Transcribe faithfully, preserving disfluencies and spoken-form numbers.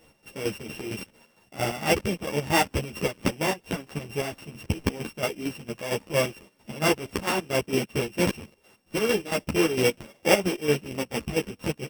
disease. Uh, I think what will happen is that for long-term transactions, people will start using the golf clubs, and over time there'll be a transition. During that period, all the irredeemable paper tickets